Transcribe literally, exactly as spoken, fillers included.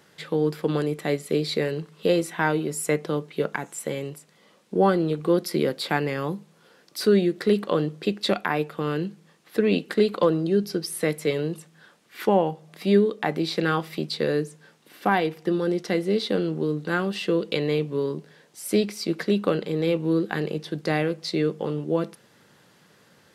threshold for monetization. Here is how you set up your AdSense. One, you go to your channel. Two, you click on picture icon. Three, click on YouTube settings. Four, view additional features. Five, the monetization will now show enable. Six, you click on enable and it will direct you on what